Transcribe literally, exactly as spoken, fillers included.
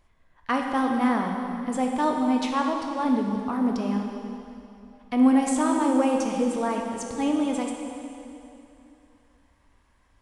I felt now, as I felt when I traveled to London with Armadale, and when I saw my way to his life as plainly as I